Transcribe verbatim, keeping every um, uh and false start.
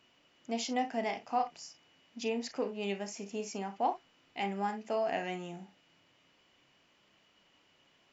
National Cadet Corps James Cook University Singapore and Wan Tho Avenue